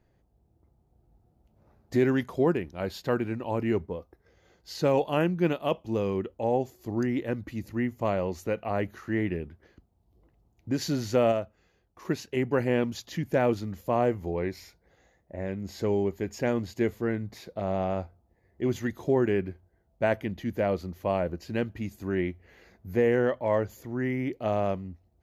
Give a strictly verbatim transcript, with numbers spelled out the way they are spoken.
did a recording. I started an audiobook. So I'm going to upload all three M P three files that I created. This is uh, Chris Abraham's two thousand five voice. And so if it sounds different, uh, it was recorded back in two thousand five. It's an M P three. There are three um,